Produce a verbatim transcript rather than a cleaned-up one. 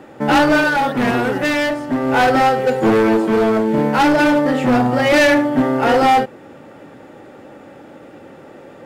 I love Narrows Grass, I love the forest floor, I love the shrub layer, I love